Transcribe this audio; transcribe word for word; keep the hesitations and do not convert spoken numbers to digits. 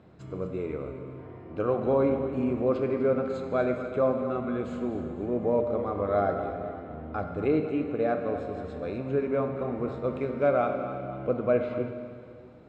дерева. Другой и его же ребенок спали в темном лесу, в глубоком овраге, а третий прятался со своим же ребенком в высоких горах под большим